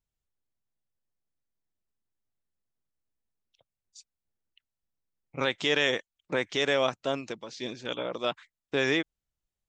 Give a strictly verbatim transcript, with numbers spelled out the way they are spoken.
Requiere, requiere bastante paciencia, la verdad. Te digo.